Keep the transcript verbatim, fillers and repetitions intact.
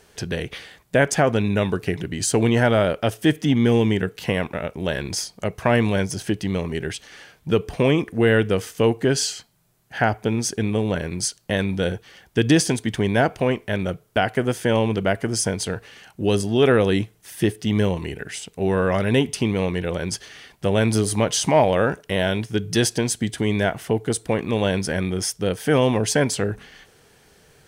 today. That's how the number came to be. So when you had a, a fifty millimeter camera lens, a prime lens is fifty millimeters, the point where the focus happens in the lens and the, the distance between that point and the back of the film, the back of the sensor, was literally fifty millimeters. Or on an eighteen millimeter lens, the lens is much smaller, and the distance between that focus point in the lens and this, the film or sensor